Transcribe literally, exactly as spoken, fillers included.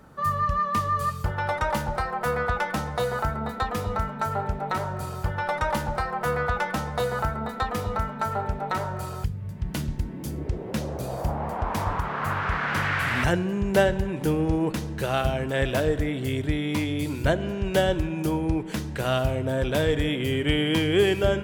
ನನ್ನನ್ನು ಕಾಣಲರಿಯಿರಿ, ನನ್ನನ್ನು ಕಾಣಲರಿಯಿರಿ.